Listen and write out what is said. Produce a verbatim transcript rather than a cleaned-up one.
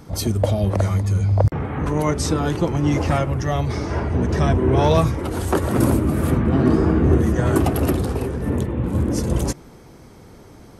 to the pole we're going to. Right, so I've got my new cable drum and the cable roller. There we go.